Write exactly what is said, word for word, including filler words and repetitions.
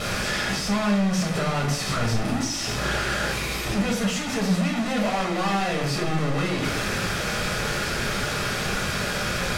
signs of God's presence. Because the truth is, as we live our lives in the wake